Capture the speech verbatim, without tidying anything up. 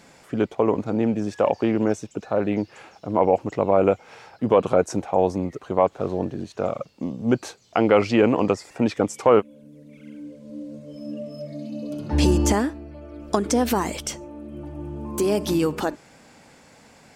viele tolle Unternehmen, die sich da auch regelmäßig beteiligen, aber auch mittlerweile über dreizehntausend Privatpersonen, die sich da mit engagieren und das finde ich ganz toll. Peter und der Wald. Der Geopod.